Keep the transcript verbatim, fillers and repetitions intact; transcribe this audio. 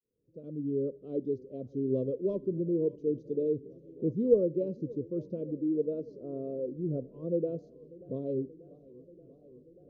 Time of year. I just absolutely love it. Welcome to New Hope Church today. If you are a guest, it's your first time to be with us. Uh, you have honored us by